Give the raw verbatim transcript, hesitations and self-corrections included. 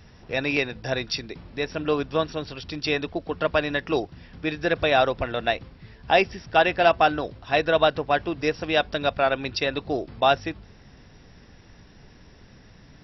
NIA నిర్ధారించింది. దేశంలో విధ్వంసం సృష్టించేందుకు కుట్ర పన్నినట్లు వీరిద్దరిపై ఆరోపణలున్నాయి. ఐసిస్ కార్యకలాపాలను హైదరాబాద్తో పాటు దేశవ్యాప్తంగా ప్రారంభించేందుకు బాసిత్